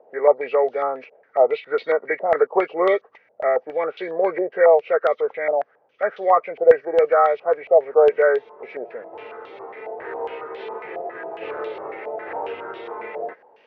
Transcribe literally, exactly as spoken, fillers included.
We love these old guns. Uh, this is just meant to be kind of a quick look. Uh, if you want to see more detail, check out their channel. Thanks for watching today's video, guys. Have yourselves a great day. We'll see you soon.